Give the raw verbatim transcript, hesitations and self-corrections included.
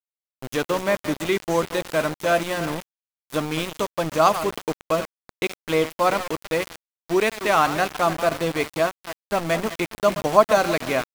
ਜਦੋਂ ਮੈਂ ਬਿਜਲੀ ਬੋਰਡ ਦੇ ਕਰਮਚਾਰੀਆਂ ਨੂੰ ਜ਼ਮੀਨ ਤੋਂ ਪੰਜਾਹ ਫੁੱਟ ਉੱਪਰ ਇੱਕ ਪਲੇਟਫਾਰਮ ਉੱਤੇ ਪੂਰੇ ਧਿਆਨ ਨਾਲ ਕੰਮ ਕਰਦੇ ਵੇਖਿਆ ਤਾਂ ਮੈਨੂੰ ਇੱਕਦਮ ਬਹੁਤ ਡਰ ਲੱਗਿਆ।